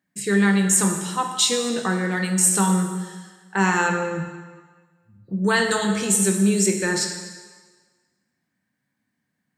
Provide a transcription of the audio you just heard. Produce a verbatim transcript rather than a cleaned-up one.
if you're learning some pop tune or you're learning some um, well-known pieces of music that